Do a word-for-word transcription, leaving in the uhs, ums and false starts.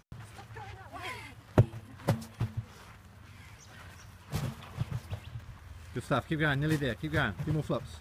Good stuff. Keep going. Nearly there. Keep going. A few more flips.